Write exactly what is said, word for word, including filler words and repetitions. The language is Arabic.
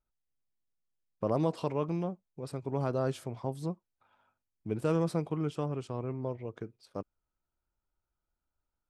فلما اتخرجنا مثلا كل واحد عايش في محافظة، بنتقابل مثلا كل شهر شهرين مرة كده.